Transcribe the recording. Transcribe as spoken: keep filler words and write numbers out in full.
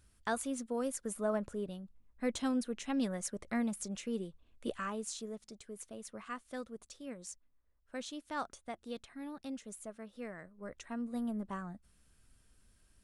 Elsie's voice was low and pleading. Her tones were tremulous with earnest entreaty. The eyes she lifted to his face were half filled with tears, for she felt that the eternal interests of her hearer were trembling in the balance.